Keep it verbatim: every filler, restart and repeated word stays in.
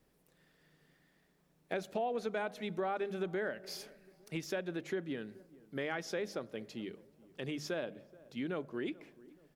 As Paul was about to be brought into the barracks, he said to the tribune, "May I say something to you?" And he said, "Do you know Greek?"